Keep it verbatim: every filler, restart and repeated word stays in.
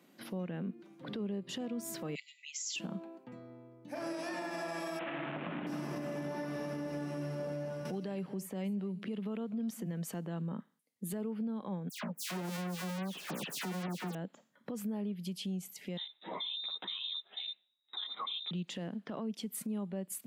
tworem, który przerósł swojego mistrza. Uday Hussein był pierworodnym synem Saddama. Zarówno on, jak i jego matka, cztery lat, poznali w dzieciństwie. Liczę, to ojciec nieobecny,